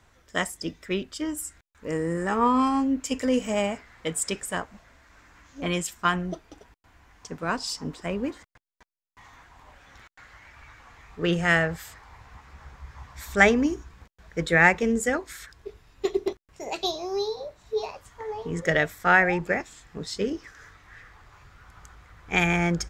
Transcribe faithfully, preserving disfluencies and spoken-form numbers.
plastic creatures with long tickly hair that sticks up and is fun to brush and play with. We have Flamey, the dragon's elf. He's got a fiery breath, or she. And